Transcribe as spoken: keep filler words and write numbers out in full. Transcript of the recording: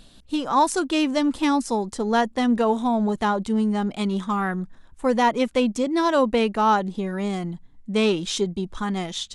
He also gave them counsel to let them go home without doing them any harm, for that if they did not obey God herein, they should be punished.